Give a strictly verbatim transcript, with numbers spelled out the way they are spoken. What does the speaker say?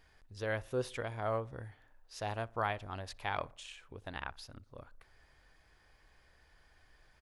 Zarathustra, however, sat upright on his couch with an absent look.